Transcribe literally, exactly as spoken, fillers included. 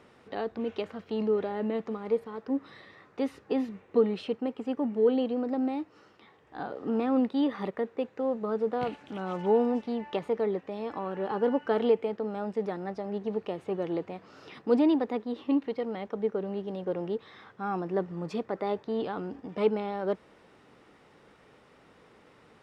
तुम्हें कैसा फील हो रहा है, मैं तुम्हारे साथ हूँ, दिस इज़ बुलशिट। मैं किसी को बोल नहीं रही हूँ, मतलब मैं आ, मैं उनकी हरकत पे तो बहुत ज़्यादा वो हूँ कि कैसे कर लेते हैं, और अगर वो कर लेते हैं तो मैं उनसे जानना चाहूँगी कि वो कैसे कर लेते हैं। मुझे नहीं पता कि इन फ्यूचर मैं कभी करूँगी कि नहीं करूँगी। हाँ मतलब मुझे पता है कि भाई मैं अगर